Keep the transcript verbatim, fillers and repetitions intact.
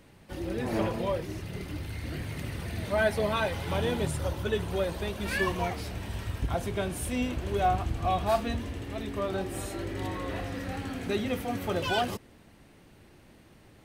Listen, boys. All right, so hi, my name is Village Boy, and thank you so much. As you can see, we are, are having, what do you call it, the uniform for the boys.